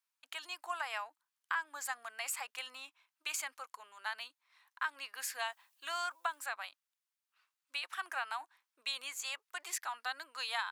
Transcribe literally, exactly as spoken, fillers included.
साइकेलनि गलायाव आं मोजां मोननाय साइकेलनि बेसेनफोरखौ नुनानै आंनि गोसोआ लोरबां जाबाय। बे फानग्रानाव बेनि जेबो डिसकाउन्टआनो गैया।